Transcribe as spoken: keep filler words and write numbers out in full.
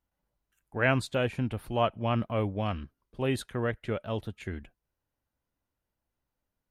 Ground station to Flight one oh one. Please correct your altitude.